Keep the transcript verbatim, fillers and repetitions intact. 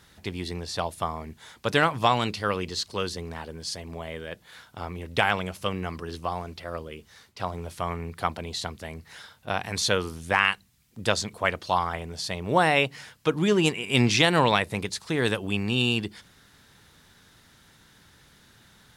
using the cell phone, but they're not voluntarily disclosing that in the same way that um, you know, dialing a phone number is voluntarily telling the phone company something. Uh, and so that doesn't quite apply in the same way. But really, in, in general, I think it's clear that we need